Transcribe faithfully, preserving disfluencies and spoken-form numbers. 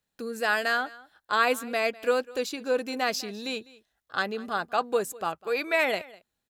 तूं जाणा, आयज मॅट्रोंत तशी गर्दी नाशिल्ली आनी म्हाका बसपाकूय मेळ्ळें.